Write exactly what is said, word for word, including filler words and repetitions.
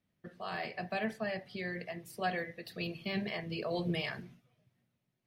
In reply, a butterfly appeared and fluttered between him and the old man.